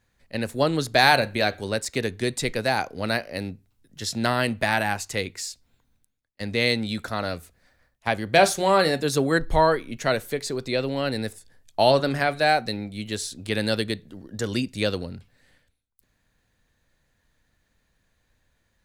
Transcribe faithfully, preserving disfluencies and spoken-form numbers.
And if one was bad, I'd be like, well, let's get a good take of that. When I and just nine badass takes. And then you kind of have your best one. And if there's a weird part, you try to fix it with the other one. And if all of them have that, then you just get another good, delete the other one.